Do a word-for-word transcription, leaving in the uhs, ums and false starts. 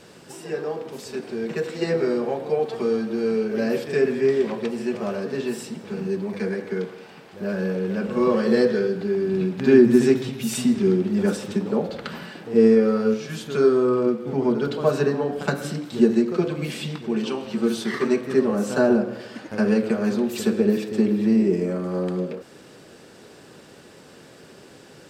Ici à Nantes pour cette quatrième rencontre de la F T L V organisée par la D G C I P, et donc avec l'apport et l'aide de, de, des équipes ici de l'Université de Nantes. Et euh, juste euh, pour deux, trois éléments pratiques, il y a des codes Wi-Fi pour les gens qui veulent se connecter dans la salle avec un réseau qui s'appelle F T L V et un...